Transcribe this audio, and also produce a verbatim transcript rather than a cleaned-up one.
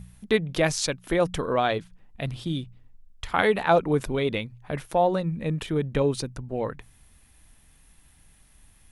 Guests had failed to arrive, and he, tired out with waiting, had fallen into a doze at the board.